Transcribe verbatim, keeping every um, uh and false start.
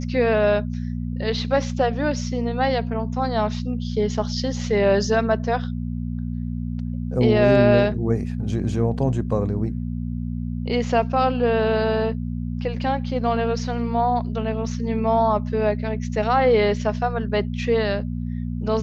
que, euh, je sais pas si t'as vu au cinéma il y a pas longtemps, il y a un film qui est sorti, c'est euh, The Amateur. Euh, Et, Oui, euh, mais oui, j'ai j'ai entendu parler, oui. et ça parle euh, quelqu'un qui est dans les renseignements, dans les renseignements un peu hackers, et cetera. Et sa femme, elle va être tuée euh, dans